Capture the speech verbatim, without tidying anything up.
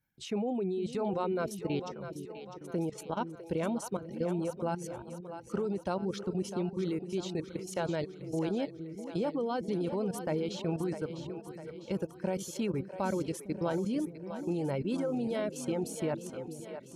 Почему мы не идем вам навстречу? Станислав прямо смотрел мне в глаза. Кроме того, что мы с ним были в вечной профессиональной бойне, я была для него настоящим вызовом. Этот красивый, породистый блондин ненавидел меня всем сердцем.